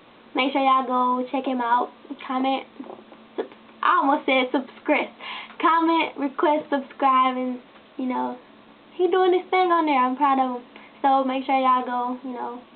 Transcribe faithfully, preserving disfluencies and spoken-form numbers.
Make sure y'all go check him out. Comment. I almost said subscribe. Comment, request, subscribe, and, you know, he doing his thing on there. I'm proud of him. So make sure y'all go, you know,